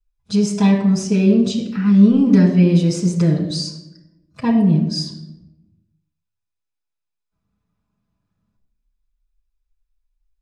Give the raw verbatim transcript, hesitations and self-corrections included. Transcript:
de estar consciente, ainda vejo esses danos. Caminhemos.